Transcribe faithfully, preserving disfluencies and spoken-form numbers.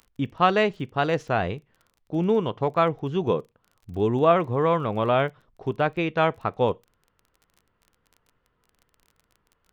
ইফালে সিফালে চাই কোনো নথকাৰ সুযোগত বৰুৱাৰ ঘৰৰ নঙলাৰ খুটাকেইটাৰ ফাঁকত